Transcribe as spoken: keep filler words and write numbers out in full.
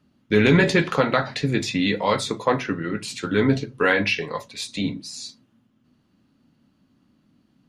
The limited conductivity also contributes to limited branching of the stems.